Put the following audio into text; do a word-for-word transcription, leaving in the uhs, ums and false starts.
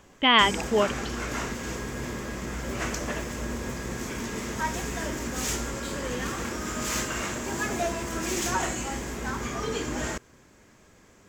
Bad quarters.